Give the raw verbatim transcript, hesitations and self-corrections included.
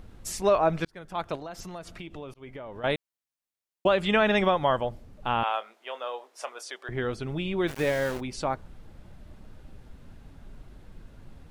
slow. I'm just going to talk to less and less people as we go, right? Well, if you know anything about Marvel, um, you'll know some of the superheroes. When we were there, we saw